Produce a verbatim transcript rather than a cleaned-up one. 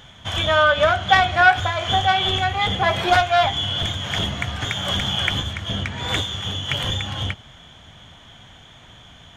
のよんかいのタイムラインによる差し上げ。